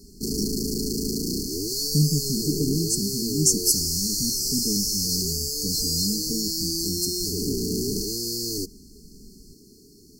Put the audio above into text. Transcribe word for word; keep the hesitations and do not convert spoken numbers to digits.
การแข่งขันฟุตบอลโลกสองพันยี่สิบสามนะครับก็เดินทางมาจนถึงรอบแปดทีมสุดท้ายแล้วนะครับ